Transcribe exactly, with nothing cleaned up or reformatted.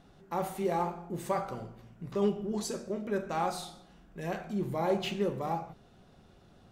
afiar o facão. Então o curso é completaço, né, e vai te levar